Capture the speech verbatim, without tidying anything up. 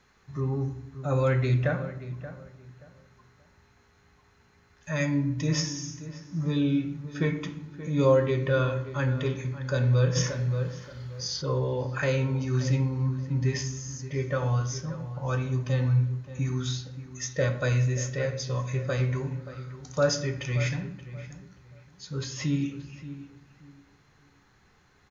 prove our data, and this will fit your data until it converts. So I am using this data also, or you can use step by step. So if I do first iteration, so see